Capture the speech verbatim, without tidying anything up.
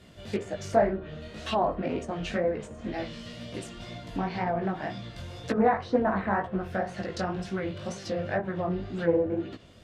It's so part of me, it's untrue, it's, you know, it's my hair, I love it. The reaction that I had when I first had it done was really positive. Everyone really